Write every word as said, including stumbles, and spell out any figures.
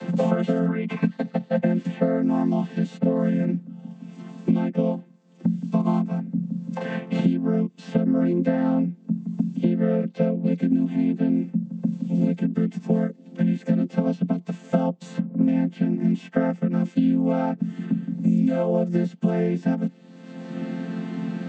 Barbaric and paranormal historian Michael Bob. He wrote Submarine Down. He wrote uh, Wicked New Haven, Wicked Bridgeport, and he's going to tell us about the Phelps Mansion in Stratford. Now, if you uh, know of this place, have a